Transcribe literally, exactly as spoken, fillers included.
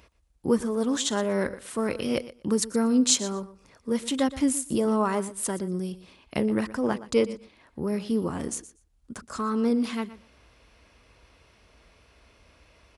with a little shudder, for it was growing chill, lifted up his yellow eyes suddenly, and recollected where he was. The common had